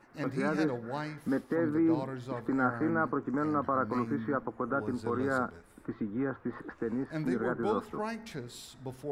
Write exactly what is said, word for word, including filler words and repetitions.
μετέβη στην Αθήνα προκειμένου να παρακολουθήσει από κοντά την πορεία της υγείας της στενής συνεργάτηδός του.